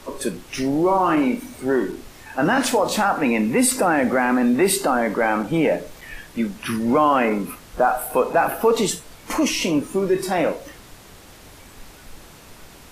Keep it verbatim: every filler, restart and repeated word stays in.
to drive through. And that's what's happening in this diagram, in this diagram here. You drive that foot. That foot is pushing through the tail.